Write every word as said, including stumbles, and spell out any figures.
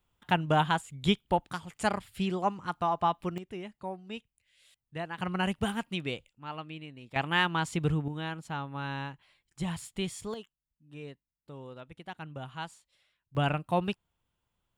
akan bahas geek, pop culture, film atau apapun itu ya, komik. Dan akan menarik banget nih Be malam ini nih, karena masih berhubungan sama Justice League gitu. Tapi kita akan bahas bareng komik